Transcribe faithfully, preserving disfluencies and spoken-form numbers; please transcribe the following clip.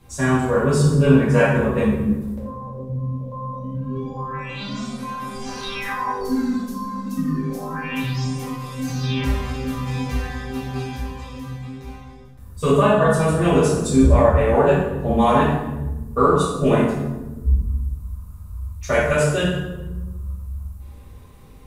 sounds where I listen to them and exactly what they mean. So the five heart sounds we're going to listen to are aortic, pulmonic, Erb's point, tricuspid,